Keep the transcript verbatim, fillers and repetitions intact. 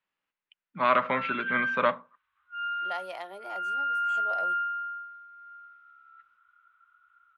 ما أعرفهمش الاتنين الصراحة. لأ هي أغاني قديمة بس حلوة أوي.